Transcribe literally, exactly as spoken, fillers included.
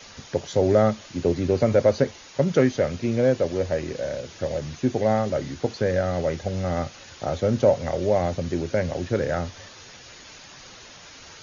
毒素啦，而導致到身體不適。咁最常見嘅咧就會係誒腸胃唔舒服啦，例如腹瀉啊、胃痛啊、啊想作嘔啊，甚至會真係嘔出嚟啊。